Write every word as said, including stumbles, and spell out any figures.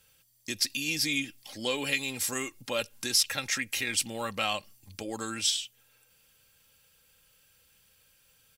It's easy, low-hanging fruit, but this country cares more about borders